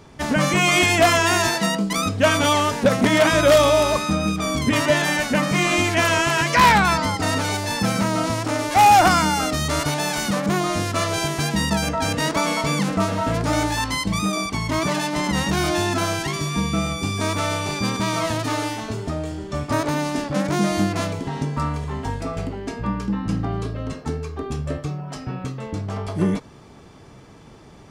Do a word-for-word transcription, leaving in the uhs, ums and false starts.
Tranquila, ya no te quiero. Vive tranquila. ¡Yeah! ¡Oh!